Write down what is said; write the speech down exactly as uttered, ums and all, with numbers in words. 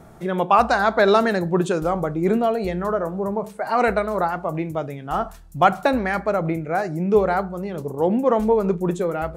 நம்ம பார்த்த ஆப் எல்லாமே எனக்கு பிடிச்சது தான். பட் இருந்தாலும் என்னோட ரொம்ப ரொம்ப ஃபேவரட்டான ஒரு ஆப் அப்படின்னு பார்த்தீங்கன்னா பட்டன் மேப்பர் அப்படின்ற இந்த ஒரு ஆப் வந்து எனக்கு ரொம்ப ரொம்ப வந்து பிடிச்ச ஒரு ஆப்.